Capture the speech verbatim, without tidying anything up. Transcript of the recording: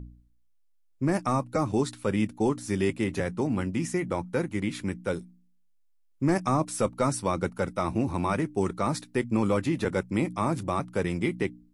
मैं आपका होस्ट फरीदकोट जिले के जैतो मंडी से डॉक्टर गिरीश मित्तल। मैं आप सबका स्वागत करता हूं हमारे पॉडकास्ट टेक्नोलॉजी जगत में। आज बात करेंगे टेक